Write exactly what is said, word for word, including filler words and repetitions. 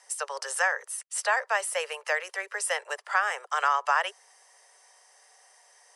Desserts. Start by saving thirty-three percent with Prime on all body